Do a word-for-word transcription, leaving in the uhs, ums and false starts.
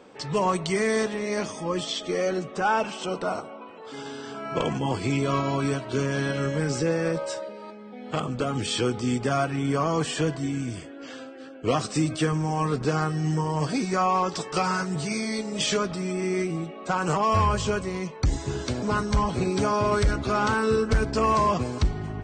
با گریه خوشگل تر شدم، با ماهیای قرمزت همدم شدی، دریا شدی. وقتی که مردن ماهیات غمگین شدی، تنها شدی. من ماهیای قلب تو